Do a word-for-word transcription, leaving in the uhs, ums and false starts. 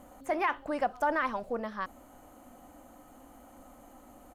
ฉันอยากคุยกับเจ้านายของคุณนะคะ